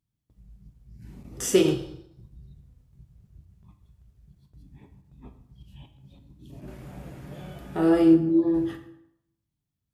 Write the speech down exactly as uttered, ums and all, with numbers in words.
Sí, ay, no.